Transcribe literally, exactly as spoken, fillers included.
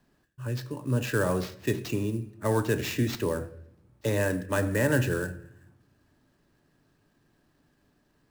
High school? I'm not sure. I was fifteen. I worked at a shoe store, and my manager